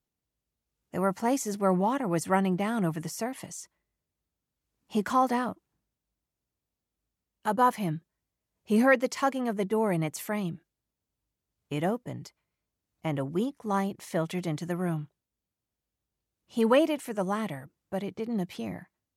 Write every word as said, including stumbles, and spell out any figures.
There were places where water was running down over the surface. He called out. Above him, he heard the tugging of the door in its frame. It opened, and a weak light filtered into the room. He waited for the ladder, but it didn't appear.